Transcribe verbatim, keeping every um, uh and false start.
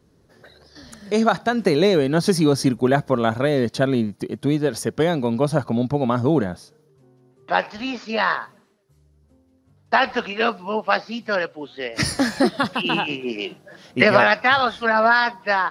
Es bastante leve. No sé si vos circulás por las redes, Charlie, Twitter. Se pegan con cosas como un poco más duras. Patricia. Tanto que yo un facito le puse. Y desbaratamos una banda.